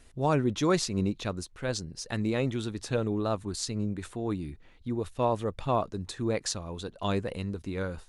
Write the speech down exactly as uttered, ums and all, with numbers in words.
While rejoicing in each other's presence, and the angels of eternal love were singing before you, you were farther apart than two exiles at either end of the earth.